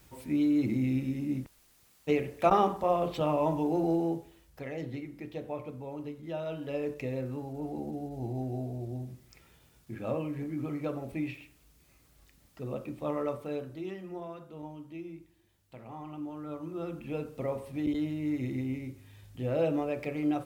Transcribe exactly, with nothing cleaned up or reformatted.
Pertant passant vous, crédible que c'est pas ce bon dialogue que vous. Jean, je lui dis à mon fils, que vas-tu faire à l'affaire? Dis-moi donc, dis, prends mon leur me de profit. Je m'avais créé une